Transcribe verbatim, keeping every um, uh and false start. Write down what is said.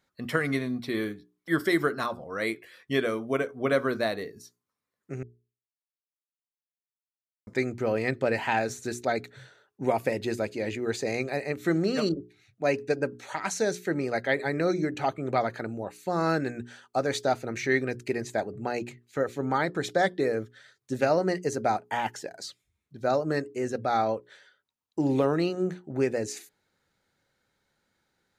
and turning it into your favorite novel, right? You know, what, whatever that is. Mm-hmm. Something brilliant, but it has this like rough edges, like as you were saying. And, and for me, yep. like the, the process for me, like I, I know you're talking about like kind of more fun and other stuff, and I'm sure you're going to get into that with Mike. For, from my perspective, development is about access. Development is about learning with as